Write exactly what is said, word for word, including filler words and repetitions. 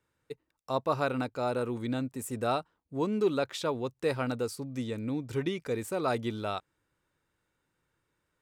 ಅಪಹರಣಕಾರರು ವಿನಂತಿಸಿದ ಒಂದು ಲಕ್ಷ ಒತ್ತೆಹಣದ ಸುದ್ದಿಯನ್ನು ದೃಢೀಕರಿಸಲಾಗಿಲ್ಲ.